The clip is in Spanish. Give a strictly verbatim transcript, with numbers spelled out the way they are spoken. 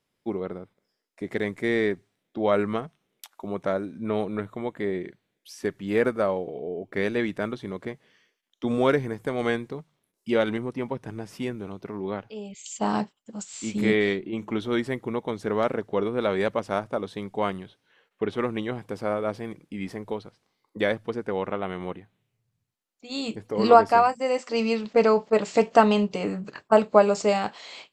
puro, ¿verdad? Que creen que tu alma como tal no, no es como que se pierda o, o quede levitando, sino que tú mueres en este momento y al mismo tiempo estás naciendo en otro lugar. Exacto, Y sí. que incluso dicen que uno conserva recuerdos de la vida pasada hasta los cinco años. Por eso los niños hasta esa edad hacen y dicen cosas. Ya después se te borra la memoria. Sí, Es todo lo lo que sé. acabas de describir, pero perfectamente, tal cual, o sea.